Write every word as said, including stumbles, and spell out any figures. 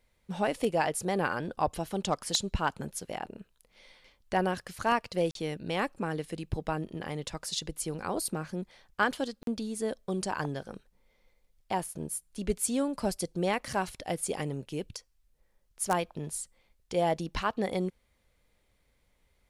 häufiger als Männer an, Opfer von toxischen Partnern zu werden. Danach gefragt, welche Merkmale für die Probanden eine toxische Beziehung ausmachen, antworteten diese unter anderem: Erstens, die Beziehung kostet mehr Kraft, als sie einem gibt. Zweitens, der die Partnerin